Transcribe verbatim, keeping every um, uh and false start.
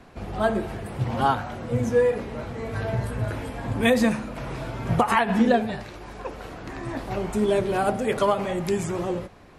Madu. Ah. Ini meesha baxad dilan. Aw dilan la adu iqama ma idis wala.